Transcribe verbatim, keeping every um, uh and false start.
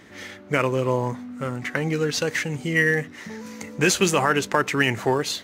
Got a little uh, triangular section here. This was the hardest part to reinforce.